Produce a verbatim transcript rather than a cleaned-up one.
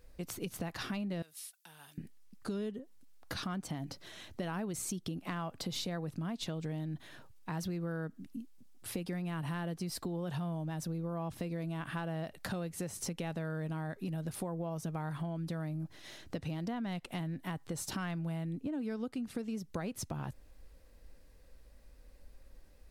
It's it's that kind of um, good content that I was seeking out to share with my children as we were figuring out how to do school at home, as we were all figuring out how to coexist together in our, you know, the four walls of our home during the pandemic. And at this time when, you know, you're looking for these bright spots.